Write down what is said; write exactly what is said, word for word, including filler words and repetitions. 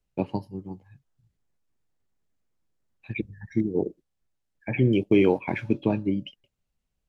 比较放松的状态，还是还是有，还是你会有，还是会端着一点。